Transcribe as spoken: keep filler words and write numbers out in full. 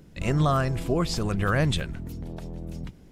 inline four-cylinder engine,